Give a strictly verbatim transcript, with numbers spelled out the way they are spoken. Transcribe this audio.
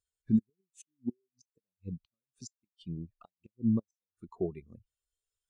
and the very few words that I had time for speaking, I governed myself accordingly.